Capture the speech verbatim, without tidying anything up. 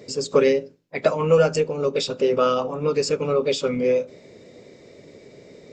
বিশেষ করে একটা অন্য রাজ্যের কোনো লোকের সাথে বা অন্য দেশের কোনো লোকের সঙ্গে